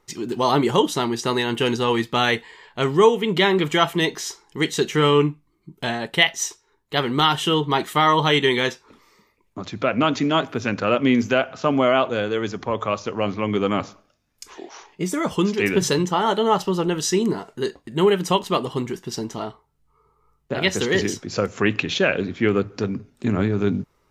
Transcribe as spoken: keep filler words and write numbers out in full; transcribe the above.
Well, I'm your host, Simon Stanley, and I'm joined as always by a roving gang of draftniks: Rich Citrone, uh, Ketz, Gavin Marshall, Mike Farrell. How are you doing, guys? Not too bad. ninety-ninth percentile. That means that somewhere out there, there is a podcast that runs longer than us. Is there a hundredth percentile? I don't know. I suppose I've never seen that. No one ever talks about the hundredth percentile. Yeah, I guess there is. It'd be so freakish. Yeah, if you're the, the you know, you're the